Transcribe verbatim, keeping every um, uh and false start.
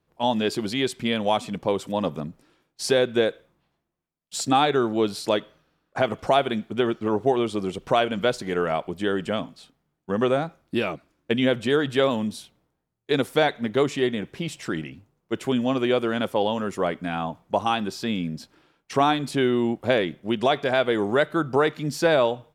on this. It was E S P N, Washington Post, one of them, said that Snyder was like having a private, there, the report was that there's a private investigator out with Jerry Jones. Remember that? Yeah. And you have Jerry Jones, in effect, negotiating a peace treaty between one of the other N F L owners right now, behind the scenes, trying to, hey, we'd like to have a record-breaking sale